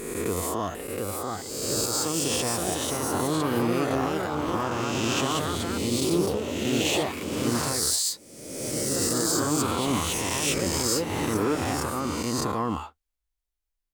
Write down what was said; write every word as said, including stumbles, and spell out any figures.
Sons of Japheth, Gomer and Magog, Madai and Javan, and Ebal, and Sheth, and Tyrus. The sons of Gomer, Ashbaz, and Rib, and Togarmah.